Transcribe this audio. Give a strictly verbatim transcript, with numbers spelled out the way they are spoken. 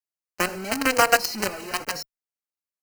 Permet l'elevació i el descens